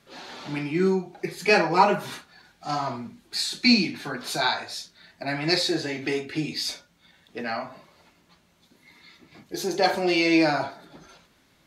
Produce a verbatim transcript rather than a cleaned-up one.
I mean, you, it's got a lot of um, speed for its size. And I mean, this is a big piece, you know. This is definitely a, uh,